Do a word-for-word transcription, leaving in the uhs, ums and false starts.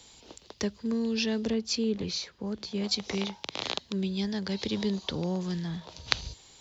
Так мы уже обратились, вот я теперь у меня нога перебинтована.